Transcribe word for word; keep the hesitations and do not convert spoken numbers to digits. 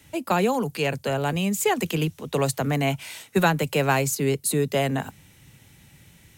aikaa joulukiertoilla, niin sieltäkin lipputulosta menee hyvän tekeväisyyteen